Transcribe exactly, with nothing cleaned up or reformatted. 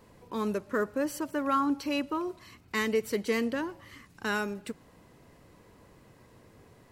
on the purpose of the Roundtable and its agenda. Um, to